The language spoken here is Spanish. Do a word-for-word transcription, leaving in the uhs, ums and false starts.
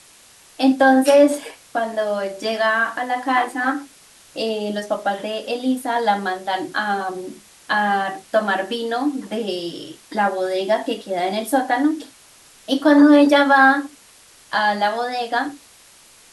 Entonces, cuando llega a la casa, eh, los papás de Elisa la mandan a, a tomar vino de la bodega que queda en el sótano. Y cuando ella va a la bodega,